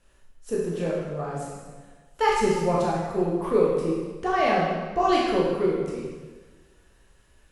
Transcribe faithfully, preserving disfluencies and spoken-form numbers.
said the German, rising. "That is what I call cruelty, diabolical cruelty."